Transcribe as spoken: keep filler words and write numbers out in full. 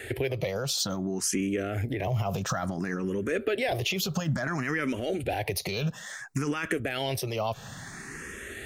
They play the Bears, so we'll see, uh, you know, how they travel there a little bit. But yeah, the Chiefs have played better. Whenever you have Mahomes back, it's good. The lack of balance in the offense.